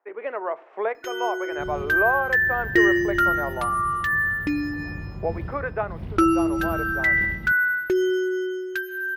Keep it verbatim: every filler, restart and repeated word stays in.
See, we're going to reflect a lot. We're going to have a lot of time to reflect on our lives. What we could have done or should have done or might have done.